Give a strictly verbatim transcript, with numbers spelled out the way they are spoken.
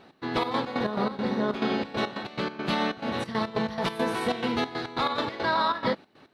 on and on and on. Time will pass the same, on and on and